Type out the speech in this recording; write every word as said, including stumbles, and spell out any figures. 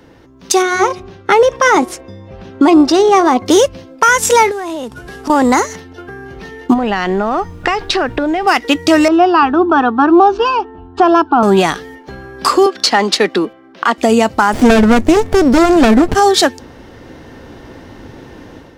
चार आणि पाच म्हणजे या वाटीत पाच लाडू आहेत, हो ना? मुलांनो, काय छोटूने वाटीत ठेवलेले लाडू बरोबर मोजले? चला पाहूया. खूप छान छोटू. आता या पाच लाडवातील तू दोन लाडू खाऊ शकतो.